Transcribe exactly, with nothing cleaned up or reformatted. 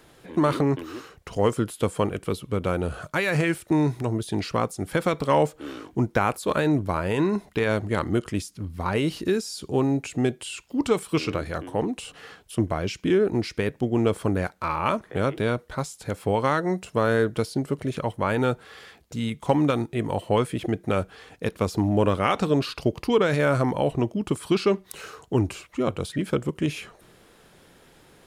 machen, träufelst davon etwas über deine Eierhälften, noch ein bisschen schwarzen Pfeffer drauf und dazu einen Wein, der ja möglichst weich ist und mit guter Frische daherkommt. Zum Beispiel ein Spätburgunder von der A, ja, der passt hervorragend, weil das sind wirklich auch Weine, die kommen dann eben auch häufig mit einer etwas moderateren Struktur daher, haben auch eine gute Frische und ja, das liefert wirklich